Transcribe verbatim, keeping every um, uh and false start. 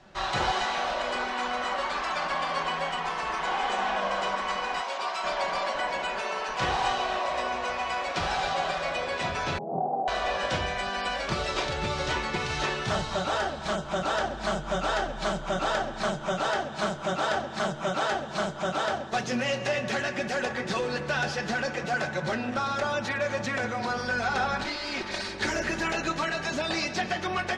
बजने दे धड़क धड़क ढोल ताश धड़क धड़क भंडारा झिड़क झिड़क मल्हारी खड़क धड़क भड़क झली चटक मटक